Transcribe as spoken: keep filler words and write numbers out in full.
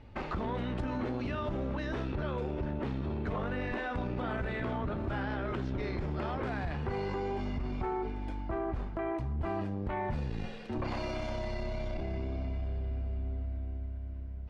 Come to your window, gonna have a party on the fire escape. All right.